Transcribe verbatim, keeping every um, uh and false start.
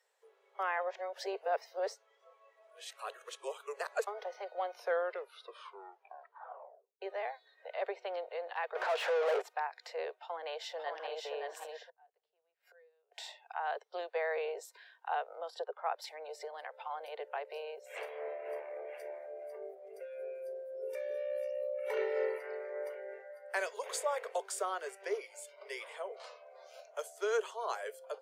I think one third of the food there. Everything in, in agriculture relates back to pollination and honeybees, uh, the kiwi fruit, uh, the blueberries. Uh, most of the crops here in New Zealand are pollinated by bees. And it looks like Oksana's bees need help. A third hive